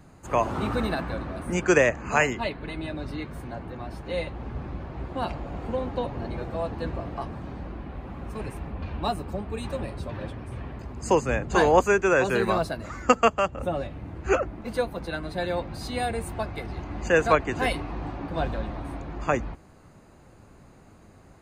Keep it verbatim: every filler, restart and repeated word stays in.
肉になっております。肉で、はい、はい、プレミアム ジーエックス になってまして、まあフロント何が変わってるか、あ、そうですね。まずコンプリート名紹介します。そうですね。ちょっと忘れてたでしょ、今。忘れてましたね。そうね。一応こちらの車両 シーアールエス パッケージ。シーアールエス パッケージ。はい。組まれております。はい。